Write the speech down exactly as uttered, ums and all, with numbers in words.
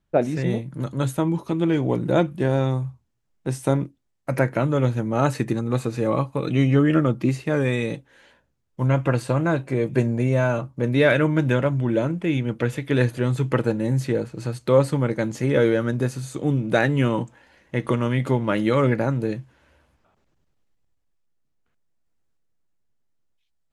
Sí, no, no están buscando la igualdad, ya están atacando a los demás y tirándolos hacia abajo. Yo, yo vi una noticia de una persona que vendía, vendía, era un vendedor ambulante y me parece que le destruyeron sus pertenencias, o sea, toda su mercancía, y obviamente eso es un daño económico mayor, grande.